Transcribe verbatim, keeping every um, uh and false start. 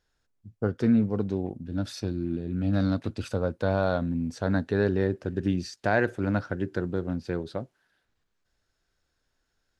فكرتني برضو بنفس ال- المهنة اللي أنا كنت اشتغلتها من سنة كده، اللي هي التدريس. أنت عارف اللي أنا خريج تربية فرنساوي، صح؟